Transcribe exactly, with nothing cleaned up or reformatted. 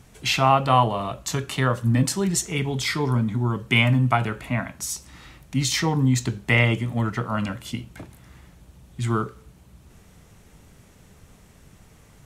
Shah Adallah took care of mentally disabled children who were abandoned by their parents. These children used to beg in order to earn their keep. These were